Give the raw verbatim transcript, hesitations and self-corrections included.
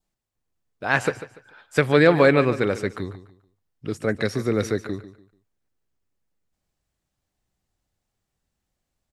Ah, se, se ponían buenos los de la secu. Los trancazos de la secu.